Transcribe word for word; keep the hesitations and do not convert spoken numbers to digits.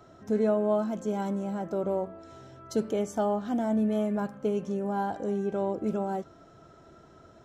두려워하지 아니하도록 주께서 하나님의 막대기와 의로 위로하시고